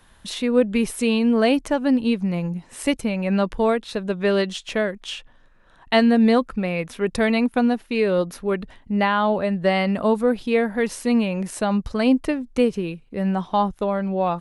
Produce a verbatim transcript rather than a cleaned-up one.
She would be seen late of an evening, sitting in the porch of the village church, and the milkmaids returning from the fields would now and then overhear her singing some plaintive ditty in the hawthorn walk.